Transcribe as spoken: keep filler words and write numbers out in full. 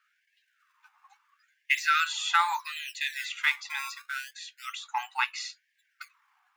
It is also home to the Strictman Sports Complex.